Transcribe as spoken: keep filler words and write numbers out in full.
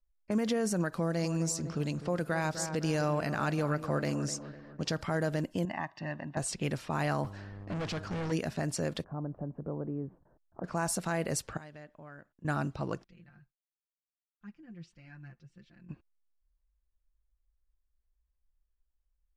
Images and recordings, including photographs, video, and audio recordings, which are part of an inactive investigative file and which are clearly offensive to common sensibilities, are classified as private or non-public data. I can understand that decision.